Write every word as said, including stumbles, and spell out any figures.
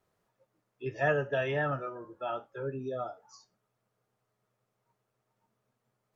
It had a diameter of about thirty yards.